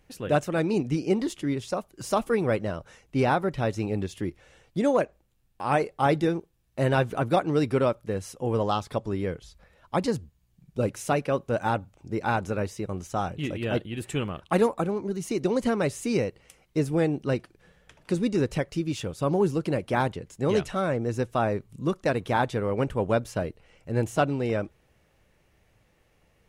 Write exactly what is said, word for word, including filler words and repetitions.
That's what I mean. The industry is suff- suffering right now. The advertising industry. You know what I I do, and I've I've gotten really good at this over the last couple of years. I just like psych out the ad the ads that I see on the sides. You, like, yeah, I, you just tune them out. I don't I don't really see it. The only time I see it is when like because we do the tech T V show, so I'm always looking at gadgets. The only yeah. time is if I looked at a gadget or I went to a website and then suddenly um.